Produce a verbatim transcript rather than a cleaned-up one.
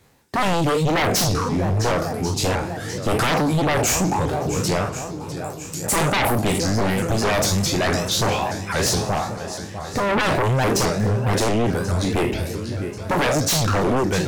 对于一个依赖进口原料的国家，也高度依赖出口的国家，这个大幅贬值的人不知道长期来讲是好还是坏。对于外国人来讲呢，那就日本东西变便宜，不管是进口日本